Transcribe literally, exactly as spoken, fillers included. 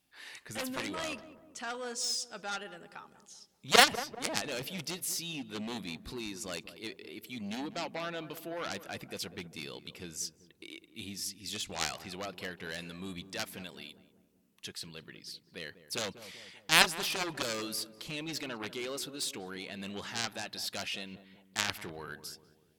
Because it's pretty wild. And then, like, tell us about it in the comments. Yes, yeah, no, if you did see the movie, please, like, if, if you knew about Barnum before, I, I think that's a big deal, because he's he's just wild. He's a wild character, and the movie definitely took some liberties there. So, as the show goes, Cammy's going to regale us with his story, and then we'll have that discussion afterwards.